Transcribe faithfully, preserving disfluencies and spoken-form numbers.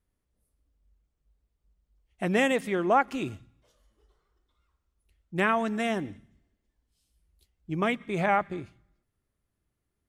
And then if you're lucky, now and then, you might be happy